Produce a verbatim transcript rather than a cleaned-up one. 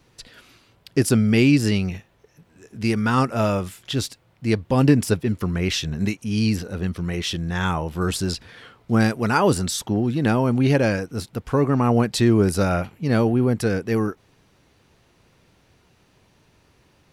it's amazing the amount of just the abundance of information and the ease of information now versus when when I was in school, you know, and we had a the, the program I went to was uh, you know, we went to they were